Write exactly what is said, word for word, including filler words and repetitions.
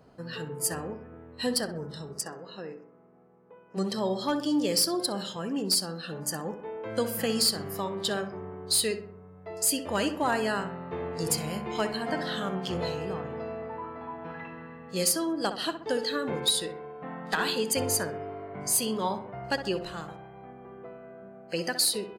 行走，向着門徒走去。門徒看見耶穌在海面上行走，都非常慌張，說是鬼怪啊，而且害怕得喊叫起來。耶穌立刻對他們說，打起精神，是我，不要怕。彼得說，